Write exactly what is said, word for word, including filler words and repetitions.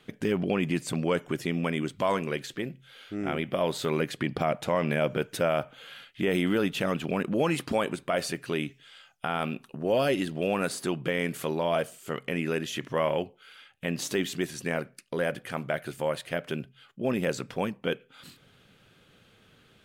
there, Warnie did some work with him when he was bowling leg spin. Mm. Um, he bowls sort of leg spin part-time now. But, uh, yeah, he really challenged Warnie. Warnie's point was basically, um, why is Warner still banned for life from any leadership role and Steve Smith is now allowed to come back as vice-captain? Warnie has a point, but